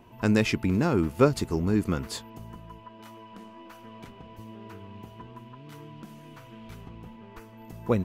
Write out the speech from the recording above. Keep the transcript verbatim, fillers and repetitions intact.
and there should be no vertical movement. When